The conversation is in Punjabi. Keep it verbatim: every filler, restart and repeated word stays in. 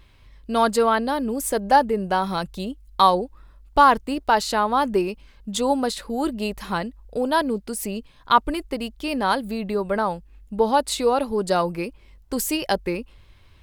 ਨੌਜਵਾਨਾਂ ਨੂੰ ਸੱਦਾ ਦਿੰਦਾ ਹਾਂ ਕਿ ਆਓ, ਭਾਰਤੀ ਭਾਸ਼ਾਵਾਂ ਦੇ ਜੋ ਮਸ਼ਹੂਰ ਗੀਤ ਹਨ, ਉਨ੍ਹਾਂ ਨੂੰ ਤੁਸੀਂ ਆਪਣੇ ਤਰੀਕੇ ਨਾਲ ਵੀਡੀਓ ਬਣਾਓ, ਬਹੁਤ ਸ਼ੂਅਰ ਹੋ ਜਾਓਗੇ ਤੁਸੀਂ ਅਤੇ